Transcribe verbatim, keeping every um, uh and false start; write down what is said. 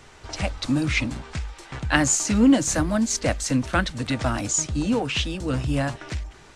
detect motion. As soon as someone steps in front of the device, he or she will hear